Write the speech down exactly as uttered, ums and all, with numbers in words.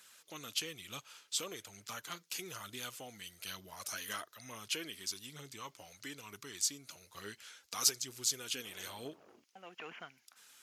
君啊 Jenny 啦，上嚟同大家傾下呢一方面嘅話題噶。咁啊 Jenny 其實已經喺電話旁邊，我哋不如先同佢打聲招呼先啦。Jenny 你好。Hello 早晨。